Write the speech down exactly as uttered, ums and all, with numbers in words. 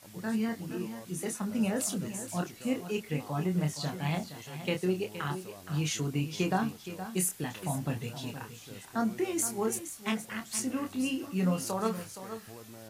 बोला यार ये is there something else to this, और फिर एक रिकॉर्डेड मैसेज आता है, कहते हुए कि आप ये शो देखिएगा, इस प्लेटफॉर्म पर देखिएगा. Now this was an absolutely you know sort of